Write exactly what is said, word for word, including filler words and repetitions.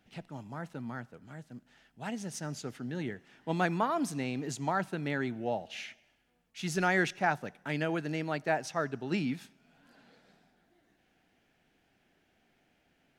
I kept going, Martha, Martha, Martha. Why does that sound so familiar? Well, my mom's name is Martha Mary Walsh. She's an Irish Catholic. I know with a name like that, it's hard to believe.